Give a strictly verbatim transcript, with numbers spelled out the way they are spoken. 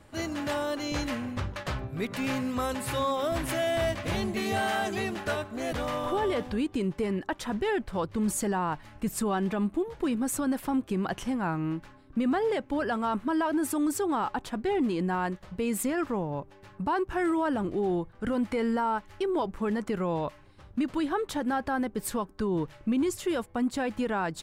Kuala tui tin ten a chaber tho tum sela ti chuan rampum pui ma sona famkim athlengang mimalle po langa malak na zongzonga a chaber ni nan bezel ro ban pharwa lang u rontella imo phorna ti ro mi pui ham chhatna ta na pichuak tu Ministry of Panchayati Raj